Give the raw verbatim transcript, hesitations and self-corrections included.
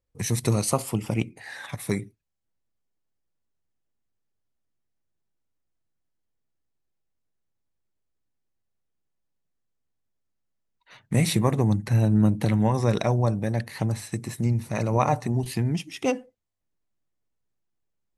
شفت صفوا الفريق حرفيا. ماشي برضه، ما انت ما انت لا مؤاخذة الأول بقالك خمس ست سنين، فلو وقعت موسم مش مشكلة.